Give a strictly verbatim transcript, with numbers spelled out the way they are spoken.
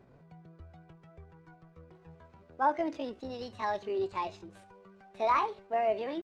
Welcome to Infinity Telecommutations. Today, we're reviewing